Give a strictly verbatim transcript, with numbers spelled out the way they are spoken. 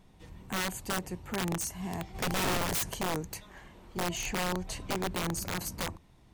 After the prince had Pelias killed, he showed evidence of stock.